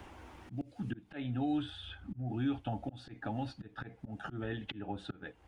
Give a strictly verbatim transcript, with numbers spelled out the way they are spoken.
Beaucoup de Taínos moururent en conséquence des traitements cruels qu'ils recevaient.